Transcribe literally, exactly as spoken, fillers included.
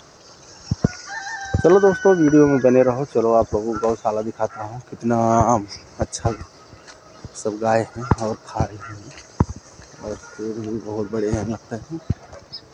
चलो दोस्तों वीडियो में बने रहो। चलो आप लोगों को गौशाला दिखाता हूँ, कितना अच्छा सब गाय हैं और खा रही हैं और पेड़ भी बहुत बड़े हैं लगता है।